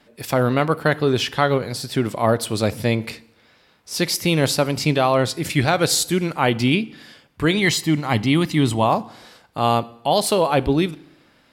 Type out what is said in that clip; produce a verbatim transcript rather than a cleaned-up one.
If I remember correctly, the Chicago Institute of Arts was, I think, sixteen or seventeen dollars. If you have a student I D, bring your student I D with you as well. Uh, also, I believe